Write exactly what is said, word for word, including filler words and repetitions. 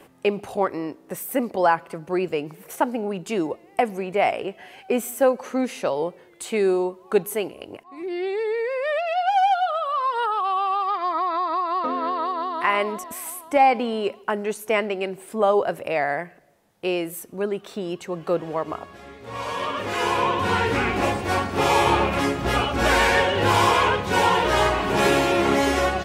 important the simple act of breathing, something we do every day, is so crucial to good singing. And steady understanding and flow of air is really key to a good warm-up.